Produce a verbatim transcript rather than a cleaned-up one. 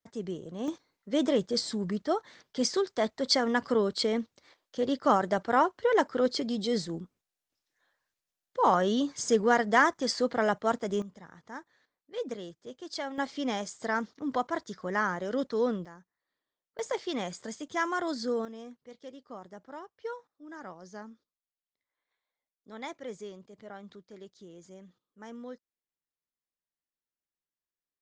Guardate bene, vedrete subito che sul tetto c'è una croce che ricorda proprio la croce di Gesù. Poi, se guardate sopra la porta d'entrata, vedrete che c'è una finestra un po' particolare, rotonda. Questa finestra si chiama rosone perché ricorda proprio una rosa. Non è presente però in tutte le chiese, ma in molte